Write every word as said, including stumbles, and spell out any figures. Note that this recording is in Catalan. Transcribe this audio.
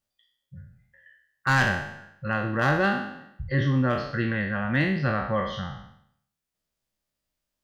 Ara, la durada és un dels primers elements de la força.